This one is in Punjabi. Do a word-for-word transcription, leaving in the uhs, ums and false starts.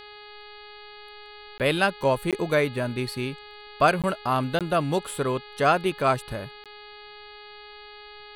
ਪਹਿਲਾਂ ਕੌਫੀ ਉਗਾਈ ਜਾਂਦੀ ਸੀ, ਪਰ ਹੁਣ ਆਮਦਨ ਦਾ ਮੁੱਖ ਸਰੋਤ ਚਾਹ ਦੀ ਕਾਸ਼ਤ ਹੈ।